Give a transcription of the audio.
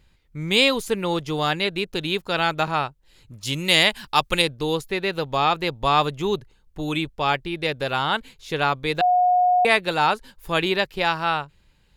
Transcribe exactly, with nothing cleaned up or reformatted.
में उस नौजोआनै दी तरीफ करा दा हा जि'न्नै अपने दोस्तें दे दबाऽ दे बावजूद पूरी पार्टी दे दुरान शराबा दा इक्कै ग्लास फड़ी रक्खेआ हा।